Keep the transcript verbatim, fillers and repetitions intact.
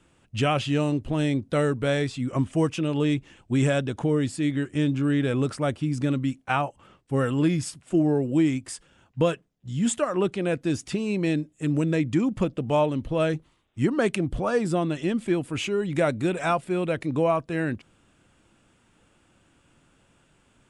Josh Young playing third base. You, unfortunately, we had the Corey Seager injury that looks like he's going to be out for at least four weeks. But you start looking at this team, and, and when they do put the ball in play, you're making plays on the infield for sure. You got good outfield that can go out there and